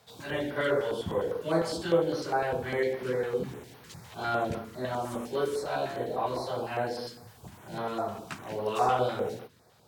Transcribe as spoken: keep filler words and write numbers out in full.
an incredible story. Points to a Messiah very clearly. Um, and on the flip side, it also has uh, a lot of